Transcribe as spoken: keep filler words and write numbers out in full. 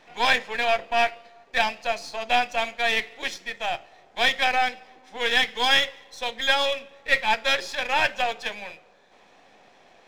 गोय फुडें व्हरपाक ते आमचा सदांच आमकां एक पुश दिता गोंयकारांक हे गोंय सगळ्याहून एक आदर्श राज्य जावचें म्हूण